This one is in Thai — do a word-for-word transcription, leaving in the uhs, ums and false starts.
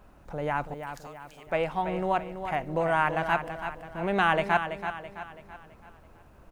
ภรรยาภรรยาไปห้องนวดแผนโบราณแล้วครับยังไม่มาเลยครับ